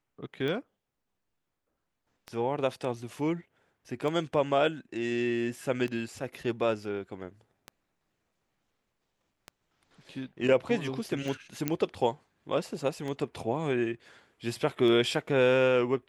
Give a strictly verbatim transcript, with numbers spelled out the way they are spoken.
Ok. The World After the Fall, c'est quand même pas mal et ça met de sacrées bases euh, quand même. Ok, Et après, d'accord, du coup, donc c'est mon, je- c'est mon top trois. Ouais, c'est ça, c'est mon top trois et j'espère que chaque euh, web